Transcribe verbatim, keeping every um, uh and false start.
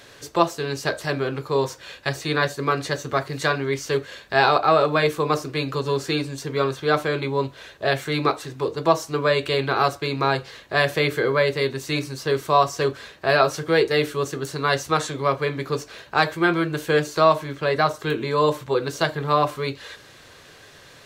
It's Boston in September, and of course F C United and Manchester back in January, so uh, our, our away form hasn't been good all season, to be honest. We have only won uh, three matches, but the Boston away game, that has been my uh, favourite away day of the season so far, so uh, that was a great day for us. It was a nice smash and grab win, because I can remember in the first half we played absolutely awful, but in the second half we